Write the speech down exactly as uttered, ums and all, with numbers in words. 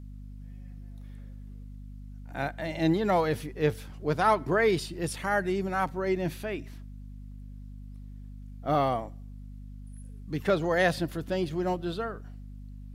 Uh, and, and you know, if if without grace, it's hard to even operate in faith. Uh, because we're asking for things we don't deserve.